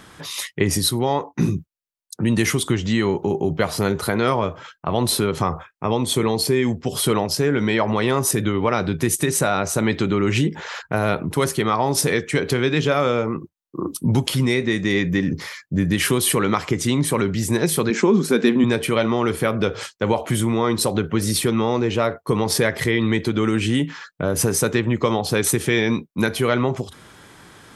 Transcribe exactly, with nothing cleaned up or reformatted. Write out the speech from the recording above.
Et c'est souvent l'une des choses que je dis aux, aux, aux personnel trainers avant de se, enfin, avant de se lancer ou pour se lancer, le meilleur moyen, c'est de, voilà, de tester sa, sa méthodologie. Euh, toi, ce qui est marrant, c'est, tu, tu avais déjà, euh, bouquiner des, des, des, des, des choses sur le marketing, sur le business, sur des choses où ça t'est venu naturellement le fait de, d'avoir plus ou moins une sorte de positionnement, déjà commencer à créer une méthodologie, euh, ça, ça t'est venu comment? Ça s'est fait naturellement pour toi?